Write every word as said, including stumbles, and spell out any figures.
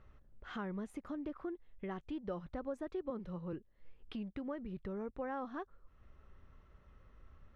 ফাৰ্মাচীখন দেখোন ৰাতি দহটা বজাতেই বন্ধ হ'ল, কিন্তু মই ভিতৰৰ পৰা অহা